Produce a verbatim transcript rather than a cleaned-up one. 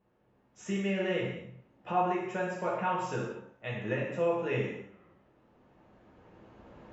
Simei Lane, Public Transport Council and Lentor Plain.